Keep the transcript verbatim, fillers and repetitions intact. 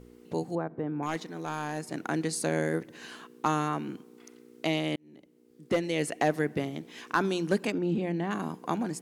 people who have been marginalized and underserved, um, and than there's ever been. I mean, look at me here now. I'm on a